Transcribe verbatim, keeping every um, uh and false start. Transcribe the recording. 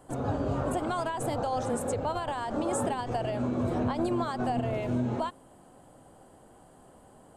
Занимал разные должности: повара, администраторы, аниматоры.